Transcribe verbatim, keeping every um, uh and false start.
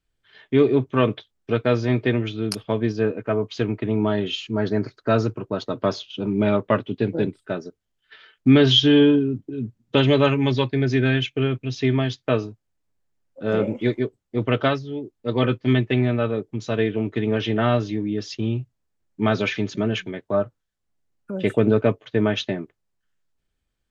Eu, eu, pronto, por acaso, em termos de, de hobbies, eh, acaba por ser um bocadinho mais, mais dentro de casa, porque lá está, passo a maior parte do tempo dentro de Pois. casa. Mas eh, estás-me a dar umas ótimas ideias para, para sair mais de casa. Um, É. eu, eu, eu, por acaso, agora também tenho andado a começar a ir um bocadinho ao ginásio e assim, mais aos fins de semana, como é claro, que é Pois. quando eu acabo por ter mais tempo.